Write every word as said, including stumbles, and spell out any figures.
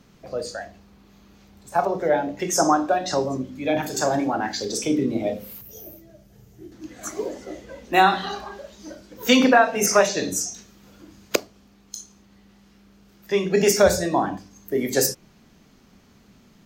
a close friend. Just have a look around, pick someone, don't tell them. You don't have to tell anyone, actually. Just keep it in your head. Now, think about these questions. Think with this person in mind that you've just